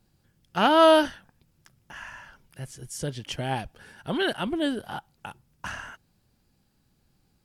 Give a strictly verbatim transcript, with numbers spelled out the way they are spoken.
Uh, that's it's such a trap. I'm gonna I'm gonna. Uh, uh,